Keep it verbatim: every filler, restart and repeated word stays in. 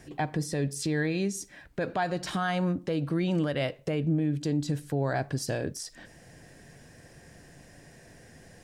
episode series. But by the time they greenlit it, they'd moved into four episodes.